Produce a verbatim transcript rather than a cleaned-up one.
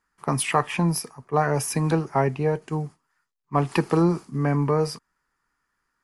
constructions apply a single idea to multiple members.